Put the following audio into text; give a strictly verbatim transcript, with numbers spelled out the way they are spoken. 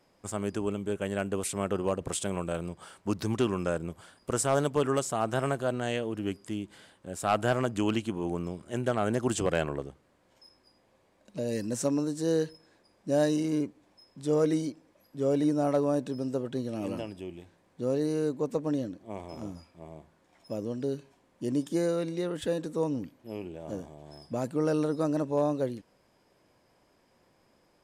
സമയത്ത് പോലും കഴിഞ്ഞ രണ്ട് വർഷമായിട്ട് ഒരുപാട് പ്രശ്നങ്ങളുണ്ടായിരുന്നു, ബുദ്ധിമുട്ടുകളുണ്ടായിരുന്നു. പ്രസാദിനെ പോലുള്ള സാധാരണക്കാരനായ ഒരു വ്യക്തി സാധാരണ ജോലിക്ക് പോകുന്നു, എന്താണ് അതിനെക്കുറിച്ച് പറയാനുള്ളത്? എന്നെ സംബന്ധിച്ച് ഞാൻ ഈ ജോലി ജോലി നാടകമായിട്ട് ബന്ധപ്പെട്ടിരിക്കുന്ന ആളാണ്. ജോലി ജോലി കൊത്തപ്പണിയാണ്. അപ്പം അതുകൊണ്ട് എനിക്ക് വലിയ വിഷയമായിട്ട് തോന്നുന്നില്ല. ബാക്കിയുള്ള എല്ലാവർക്കും അങ്ങനെ പോകാൻ കഴിയും.